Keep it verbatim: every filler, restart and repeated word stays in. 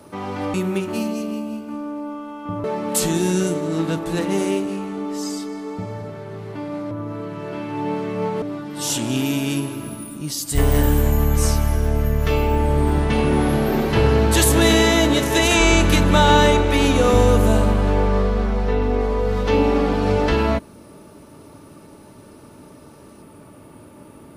me to the place she stands. Just when you think it might be over,